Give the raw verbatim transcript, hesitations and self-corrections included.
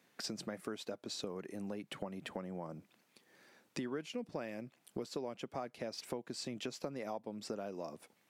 since my first episode in late twenty twenty-one. The original plan was to launch a podcast focusing just on the albums that I love.